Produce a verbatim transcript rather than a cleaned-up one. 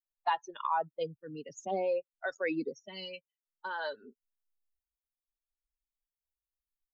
that's an odd thing for me to say or for you to say. Um,